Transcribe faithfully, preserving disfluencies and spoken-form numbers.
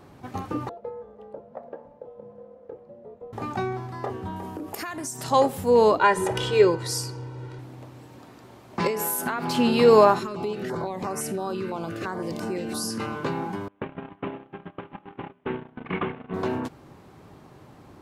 Cut this tofu as cubes. It's up to you how big or how small you want to cut the cubes.